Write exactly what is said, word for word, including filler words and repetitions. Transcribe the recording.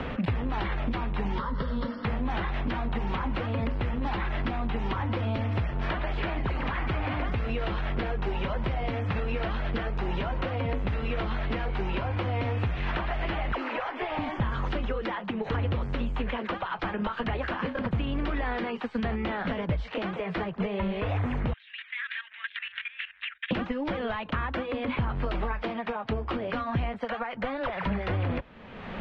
Makagaya ka, ito magsinimula na isusundan na. But I bet you can dance like this. Watch me now, now watch me take you. Do it like I did. Hot foot rock and a drop real quick. Go ahead to the right, then let's move it.